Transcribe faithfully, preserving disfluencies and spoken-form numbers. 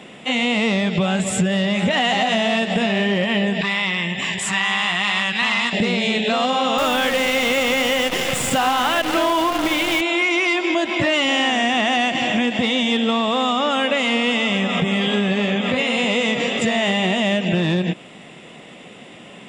बस है दर्द सैने दी लोड़े सानू मीमते दी लोड़े दिल बेचैन